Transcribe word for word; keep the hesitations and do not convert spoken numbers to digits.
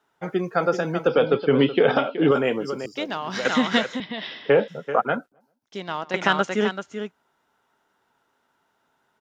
bin, kann das ein Mitarbeiter für mich äh, übernehmen. Genau. genau. Okay, spannend. Genau, der genau, kann das direkt, kann das direkt